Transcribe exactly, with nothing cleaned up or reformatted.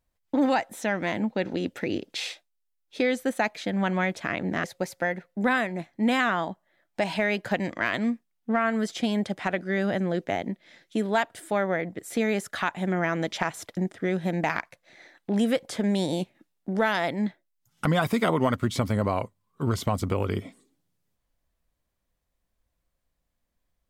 What sermon would we preach? Here's the section one more time that's whispered, "Run, now!" But Harry couldn't run. Ron was chained to Pettigrew and Lupin. He leapt forward, but Sirius caught him around the chest and threw him back. "Leave it to me. Run." I mean, I think I would want to preach something about responsibility.